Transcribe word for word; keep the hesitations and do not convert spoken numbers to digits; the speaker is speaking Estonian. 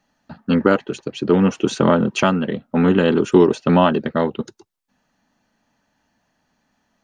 ning väärtustab seda unustusse vajunud žanri oma üleelusuuruste maalide kaudu.